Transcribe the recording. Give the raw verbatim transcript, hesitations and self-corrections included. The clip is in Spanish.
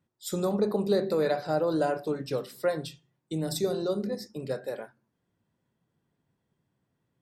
Su nombre completo era Harold Arthur George French, y nació en Londres, Inglaterra.